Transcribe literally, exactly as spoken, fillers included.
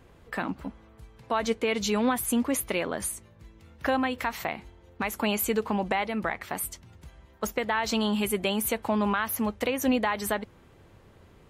Campo. Pode ter de um a cinco estrelas. Cama e café, mais conhecido como Bed and Breakfast. Hospedagem em residência com no máximo três unidades habitadas.